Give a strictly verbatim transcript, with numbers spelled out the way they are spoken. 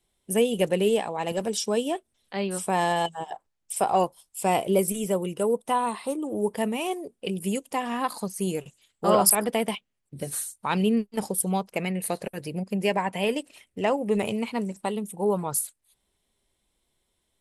زي جبلية او على جبل شوية. ايوه. ف فا اه فلذيذة، والجو بتاعها حلو، وكمان الفيو بتاعها خطير، اه. والاسعار بتاعتها حلوة جدا. وعاملين خصومات كمان الفترة دي، ممكن دي ابعتها لك لو بما ان احنا بنتكلم في جوه مصر.